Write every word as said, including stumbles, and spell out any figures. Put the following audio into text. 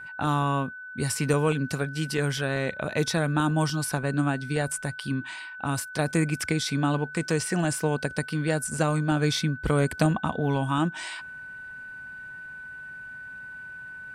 uh, ja si dovolím tvrdiť, že há er má možnosť sa venovať viac takým strategickejším, alebo keď to je silné slovo, tak takým viac zaujímavejším projektom a úlohám.